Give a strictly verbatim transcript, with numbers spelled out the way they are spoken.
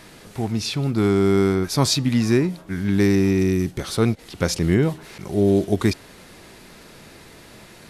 Pour mission de sensibiliser les personnes qui passent les murs aux, aux questions